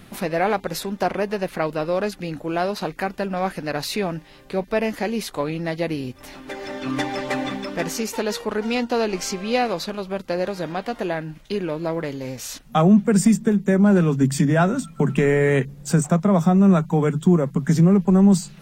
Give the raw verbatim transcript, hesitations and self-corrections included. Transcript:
federal a presunta red de defraudadores vinculados al cártel Nueva Generación que opera en Jalisco y Nayarit. Persiste el escurrimiento de lixiviados en los vertederos de Matatlán y Los Laureles. Aún persiste el tema de los lixiviados porque se está trabajando en la cobertura, porque si no le ponemos